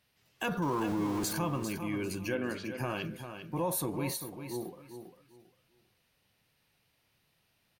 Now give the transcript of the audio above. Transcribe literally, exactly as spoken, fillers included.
Emperor Wu was commonly viewed as a generous and kind, but also wasteful ruler.